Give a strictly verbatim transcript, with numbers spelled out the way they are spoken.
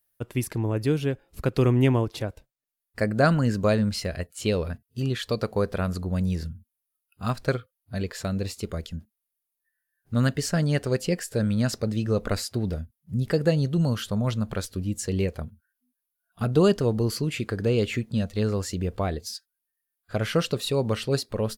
латвийской молодежи, в котором не молчат. Когда мы избавимся от тела или что такое трансгуманизм? Автор Александр Степакин. На написание этого текста меня сподвигла простуда. Никогда не думал, что можно простудиться летом. А до этого был случай, когда я чуть не отрезал себе палец. Хорошо, что все обошлось просто